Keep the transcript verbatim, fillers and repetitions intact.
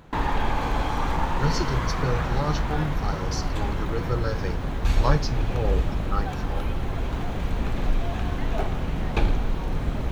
Residents built large bonfires along the river levee, lighting all at nightfall.